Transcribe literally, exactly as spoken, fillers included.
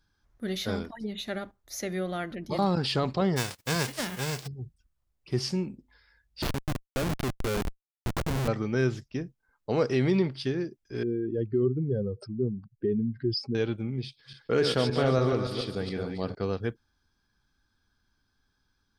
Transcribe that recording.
Böyle Evet. şampanya, şarap seviyorlardır diye Aa, düşünüyorum. şampanya. Evet. Değil mi? Evet. Evet. Kesin vardı ne yazık ki. Ama eminim ki e, ya gördüm yani hatırlıyorum. Benim köşesinde yer edinmiş. Böyle Böyle şampanyalar var şampanyalar var Eskişehir'den gelen Eskişehir'den gelen. markalar. Hep